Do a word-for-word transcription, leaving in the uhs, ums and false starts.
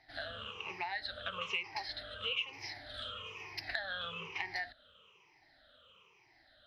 uh, rise of M R S A positive patients, um, and that